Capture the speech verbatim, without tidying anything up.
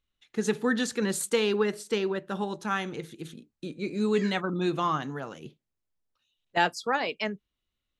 Because if we're just going to stay with, stay with the whole time, if, if you, you would never move on, really. That's right. And